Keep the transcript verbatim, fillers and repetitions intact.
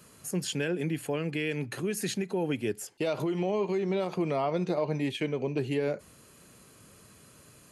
Lass uns schnell in die Vollen gehen. Grüß dich, Nico, wie geht's? Ja, guten Morgen, guten Mittag, guten Abend, auch in die schöne Runde hier.